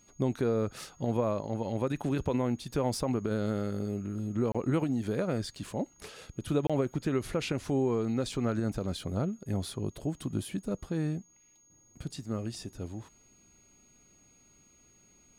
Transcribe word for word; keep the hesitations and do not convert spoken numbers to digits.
Donc euh, on, va, on, va, on va découvrir pendant une petite heure ensemble ben, leur, leur univers et ce qu'ils font. Mais tout d'abord, on va écouter le Flash Info national et international et on se retrouve tout de suite après. Petite Marie, c'est à vous.